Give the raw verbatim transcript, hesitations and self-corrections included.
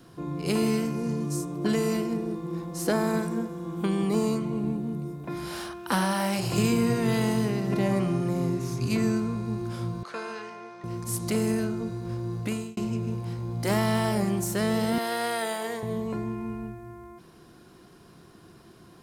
is listening. I hear it, and if you could still be dancing.